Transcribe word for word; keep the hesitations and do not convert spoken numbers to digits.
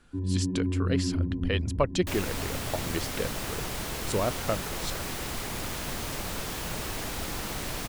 Sister Teresa depends particularly upon Miss Denver, so I've heard her say.